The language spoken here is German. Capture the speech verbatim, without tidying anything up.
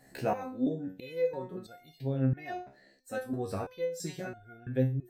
Klar, Ruhm, Ehre und unser Ich wollen mehr. Seit Homo sapiens sich an Höhlenwänden